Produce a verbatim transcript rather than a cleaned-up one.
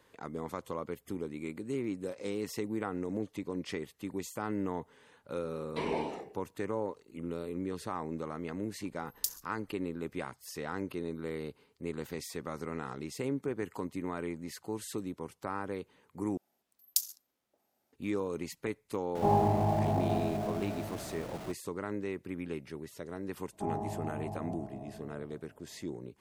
Abbiamo fatto l'apertura di Craig David e seguiranno molti concerti. Quest'anno eh, porterò il, il mio sound, la mia musica anche nelle piazze, anche nelle, nelle feste patronali, sempre per continuare il discorso di portare groove. Io rispetto ai miei colleghi forse ho questo grande privilegio, questa grande fortuna di suonare i tamburi, di suonare le percussioni.